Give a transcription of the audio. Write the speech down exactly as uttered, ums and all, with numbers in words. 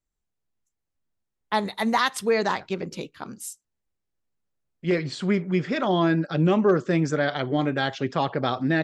And, and that's where that give and take comes. Yeah, so we've, we've hit on a number of things that I, I wanted to actually talk about next.